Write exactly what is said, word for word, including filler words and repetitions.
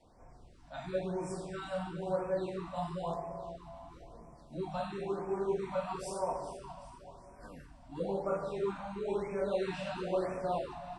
أحمده سبحانه هو الملك القهار مقلب القلوب والأبصار ومقدر الأمور كما يشاء ويختار